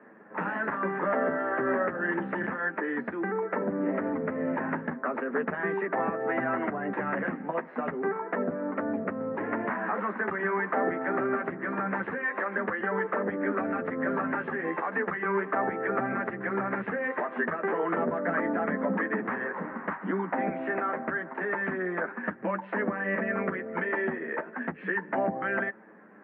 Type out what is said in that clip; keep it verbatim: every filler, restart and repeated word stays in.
I love her in she birthday suit. Cause every time she pass me on wine, can't help but salute. I just the way you hit a wiggle and a jiggle and a shake, and the way you hit a wiggle and a jiggle and a shake, and the way you hit a wiggle and a jiggle and a shake. What she got round her back, I hit a make up with the face. You think she not pretty, but she whining with me. She bubbling.